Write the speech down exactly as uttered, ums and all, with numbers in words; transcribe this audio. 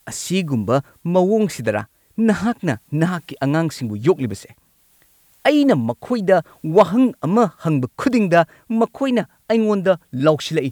ꯑꯁꯤꯒꯨꯝꯕ ꯃꯑꯣꯡꯁꯤꯗꯔꯥ ꯅꯍꯥꯛꯅ ꯅꯍꯥꯛꯀꯤ ꯑꯉꯥꯡꯁꯤꯡꯕꯨ ꯌꯣꯛꯂꯤꯕꯁꯦ? ꯑꯩꯅ ꯃꯈꯣꯏꯗ ꯋꯥꯍꯪ ꯑꯃ ꯍꯪꯕ ꯈꯨꯗꯤꯡꯗ ꯃꯈꯣꯏꯅ ꯑꯩꯉꯣꯟꯗ ꯂꯥꯎꯁꯤꯜꯂꯛꯏ꯫